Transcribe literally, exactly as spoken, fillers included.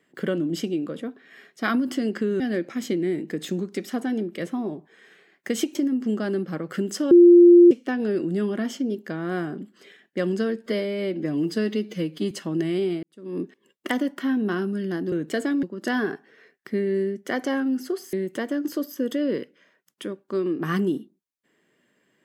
그런 음식인 거죠. 자, 아무튼 그 면을 파시는 그 중국집 사장님께서 그 식치는 분과는 바로 근처 식당을 운영을 하시니까 명절 때 명절이 되기 전에 좀 따뜻한 마음을 나누 짜장면고자 그 짜장 소스, 그 짜장 소스를 조금 많이